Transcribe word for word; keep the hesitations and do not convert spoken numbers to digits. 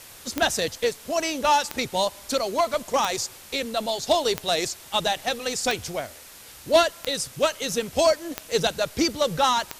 This message is pointing God's people to the work of Christ in the most holy place of that heavenly sanctuary. What is, what is important is that the people of God